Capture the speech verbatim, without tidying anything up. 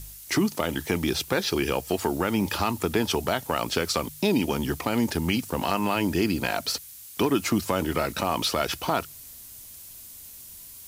TruthFinder can be especially helpful for running confidential background checks on anyone you're planning to meet from online dating apps. Go to truthfinder dot com slash pod.